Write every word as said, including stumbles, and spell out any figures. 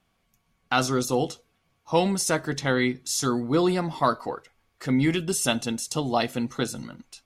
As a result, Home Secretary Sir William Harcourt commuted the sentence to life imprisonment.